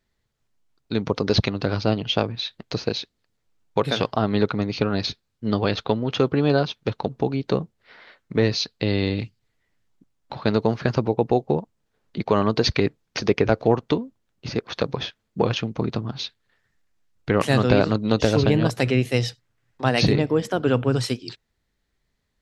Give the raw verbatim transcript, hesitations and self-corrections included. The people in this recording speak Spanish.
Lo importante es que no te hagas daño, ¿sabes? Entonces, por eso Claro. a mí lo que me dijeron es, no vayas con mucho de primeras, ves con poquito, ves eh, cogiendo confianza poco a poco y cuando notes que se te queda corto, dice, ostras, pues voy a subir un poquito más. Pero no Claro, te, haga- no, ir no te hagas subiendo daño. hasta que dices, vale, aquí me Sí, cuesta, pero puedo seguir.